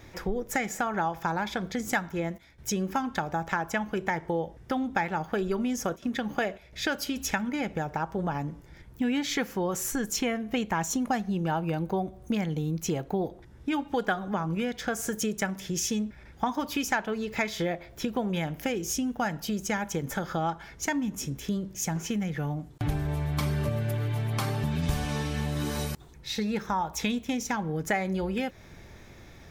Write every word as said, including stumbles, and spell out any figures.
图再骚扰法拉盛真相点，警方找到他将会逮捕。东百老汇游民所听证会，社区强烈表达不满。纽约市府四千未打新冠疫苗员工面临解雇，优步等网约车司机将提薪。皇后区下周一开始提供免费新冠居家检测盒，下面请听详细内容。十一号前一天下午，在纽约